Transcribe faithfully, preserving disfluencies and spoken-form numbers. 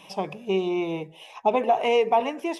sea que, a ver, la- eh, Valencia es